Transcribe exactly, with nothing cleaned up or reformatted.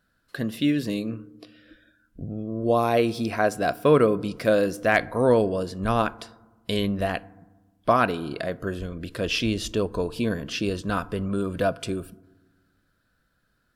confusing why he has that photo, because that girl was not in that body, I presume, because she is still coherent. She has not been moved up to